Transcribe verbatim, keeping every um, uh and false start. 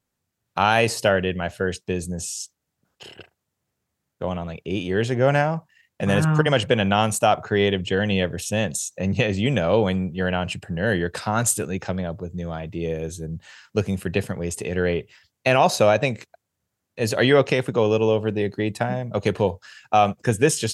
I started my first business going on like eight years ago now. And then wow. It's pretty much been a nonstop creative journey ever since. And as you know, when you're an entrepreneur, you're constantly coming up with new ideas and looking for different ways to iterate. And also, I think, is, are you okay if we go a little over the agreed time? Okay, cool. Um, because this just